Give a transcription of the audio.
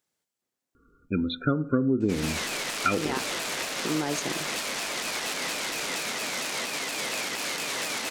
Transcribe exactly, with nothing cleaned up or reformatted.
It must come from within, outward. Yeah, amazing.